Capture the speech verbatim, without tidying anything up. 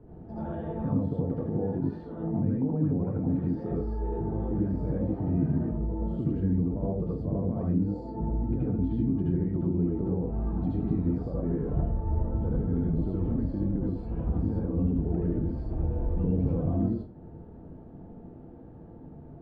Ela solta fogos, além comemora conquistas e segue firme, sugerindo pautas para o país e garantindo o direito do eleitor de querer saber, defendendo seus princípios e zelando por eles. Bom jornalismo.